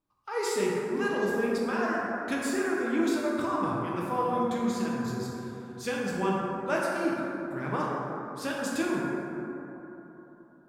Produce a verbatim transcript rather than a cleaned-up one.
I say that little things matter. Consider the use of a comma in the following two sentences. Sentence one, let's eat, Grandma. Sentence two,